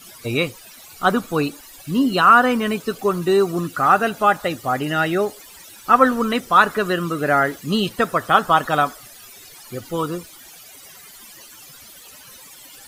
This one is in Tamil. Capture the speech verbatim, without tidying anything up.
ஏயே, அது போய் நீ யாரை நினைத்து கொண்டு உன் காதல் பாட்டை பாடினாயோ அவள் உன்னை பார்க்க விரும்புகிறாள். நீ இஷ்டப்பட்டால் பார்க்கலாம். எப்போது?